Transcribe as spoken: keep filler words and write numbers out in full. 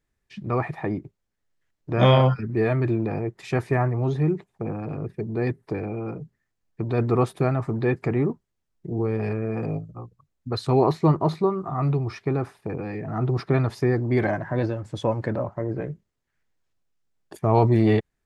ده واحد حقيقي. ده اه. بيعمل اكتشاف يعني مذهل في في بداية في بداية دراسته يعني وفي بداية كاريره. و بس هو أصلا أصلا عنده مشكلة في يعني عنده مشكلة نفسية كبيرة، يعني حاجة زي انفصام كده أو حاجة زي. فهو